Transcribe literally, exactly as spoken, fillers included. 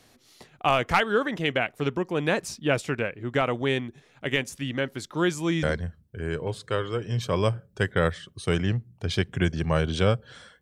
Uh, Kyrie Irving came back for the Brooklyn Nets yesterday, who got a win against the Memphis Grizzlies. Yani e, Oscar'da inşallah tekrar söyleyeyim. Teşekkür edeyim ayrıca.